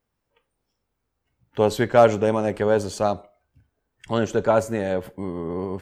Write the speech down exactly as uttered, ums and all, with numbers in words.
To svi kažu da ima neke veze sa onim što je kasnije